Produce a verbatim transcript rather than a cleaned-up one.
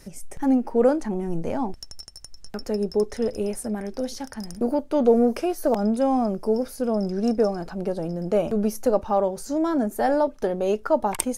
하는 그런 장면인데요. 갑자기 모틀 에이에스엠알을 또 시작하는, 이것도 너무 케이스가 완전 고급스러운 유리병에 담겨져 있는데 이 미스트가 바로 수많은 셀럽들, 메이크업 아티스트